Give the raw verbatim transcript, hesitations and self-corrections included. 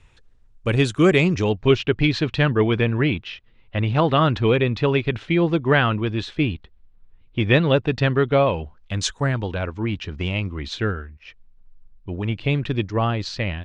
But his good angel pushed a piece of timber within reach, and he held on to it until he could feel the ground with his feet. He then let the timber go and scrambled out of reach of the angry surge. But when he came to the dry sand,